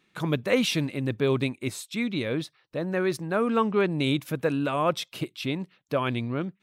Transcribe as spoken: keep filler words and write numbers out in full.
accommodation in the building is studios, then there is no longer a need for the large kitchen, dining room,